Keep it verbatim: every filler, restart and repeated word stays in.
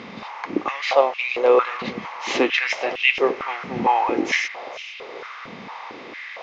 also be noted, such as the Liverpool Poets.